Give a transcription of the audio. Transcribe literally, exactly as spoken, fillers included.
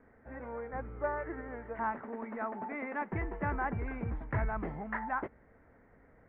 اخويا وغيرك انت ماليش كلامهم لا